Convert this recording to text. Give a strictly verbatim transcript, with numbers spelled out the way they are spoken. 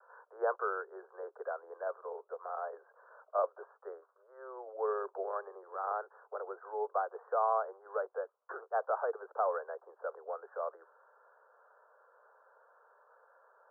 The Emperor is naked on the inevitable demise of the state. You were born in Iran when it was ruled by the Shah, and you write that at the height of his power in nineteen seventy-one, the Shah of Iran